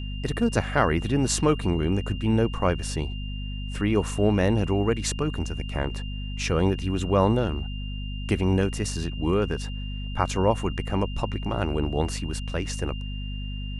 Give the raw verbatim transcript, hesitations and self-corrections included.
It occurred to Harry that in the smoking room there could be no privacy. Three or four men had already spoken to the Count, showing that he was well known, giving notice, as it were, that Pateroff would become a public man when once he was placed in a